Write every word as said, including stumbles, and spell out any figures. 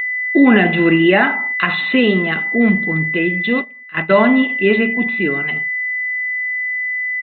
Una giuria assegna un punteggio ad ogni esecuzione.